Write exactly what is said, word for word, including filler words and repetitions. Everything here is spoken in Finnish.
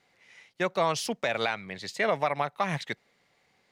joka on superlämmin. Siis siellä on varmaan kahdeksankymmentä